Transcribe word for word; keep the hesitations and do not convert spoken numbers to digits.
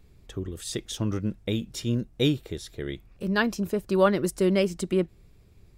Total of six hundred eighteen acres, Kiri. In nineteen fifty-one, it was donated to be a